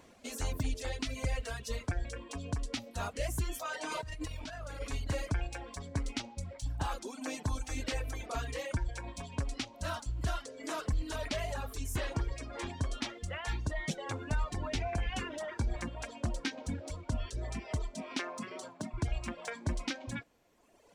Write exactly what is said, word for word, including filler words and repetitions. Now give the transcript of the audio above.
Easy fi drain me energy. The blessings follow anywhere where we dey. A good we good with everybody. No, no, no, no, they have to say. Them say them love way.